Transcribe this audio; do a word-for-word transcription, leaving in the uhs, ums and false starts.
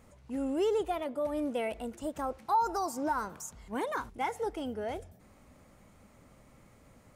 You really gotta go in there and take out all those lumps. Bueno, that's looking good.